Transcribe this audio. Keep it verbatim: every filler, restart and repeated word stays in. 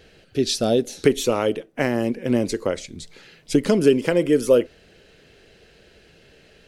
pitch side, pitch side, and and answer questions. So he comes in, he kind of gives like